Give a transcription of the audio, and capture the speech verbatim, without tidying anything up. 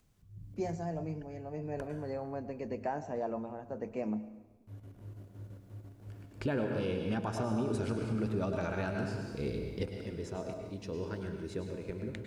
piensas en lo mismo y en lo mismo y en lo mismo, llega un momento en que te cansa y a lo mejor hasta te quema. Claro, eh, me ha pasado a mí, o sea, yo por ejemplo he estudiado otra carrera antes, eh, he empezado, he hecho dos años de nutrición, por ejemplo,